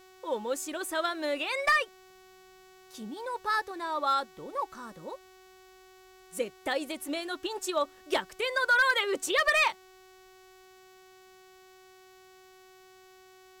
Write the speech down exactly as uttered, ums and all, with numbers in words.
面白さは無限大。君のパートナーはどのカード？絶体絶命のピンチを逆転のドローで打ち破れ。